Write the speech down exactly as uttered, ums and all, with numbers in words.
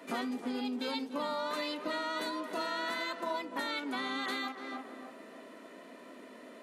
คำคืนเดือนพลอย